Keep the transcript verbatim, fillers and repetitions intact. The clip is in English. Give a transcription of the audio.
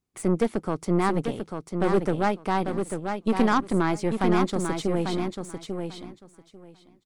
and difficult to navigate, difficult to but navigate, with the right guidance, with the right you guidance, can optimize your, you financial, can optimize situation. your financial situation.